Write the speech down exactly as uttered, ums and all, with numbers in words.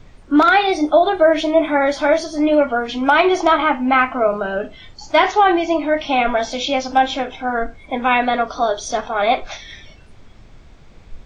Mine is an older version than hers. Hers is a newer version. Mine does not have macro mode. So that's why I'm using her camera, so she has a bunch of her environmental club stuff on it.